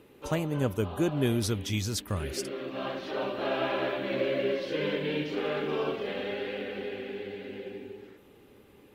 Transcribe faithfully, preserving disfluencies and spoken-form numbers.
claiming of the good news of Jesus Christ.